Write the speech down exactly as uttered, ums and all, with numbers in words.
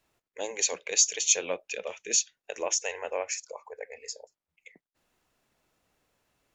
Mängis orkestris tšellot ja tahtis, et laste nimed oleksid kah kuidagi helisevad.